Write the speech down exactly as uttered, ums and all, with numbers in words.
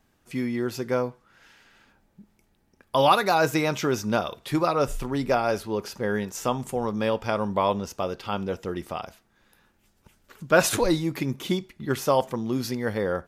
a few years ago? A lot of guys, the answer is no. Two out of three guys will experience some form of male pattern baldness by the time they're thirty-five. The best way you can keep yourself from losing your hair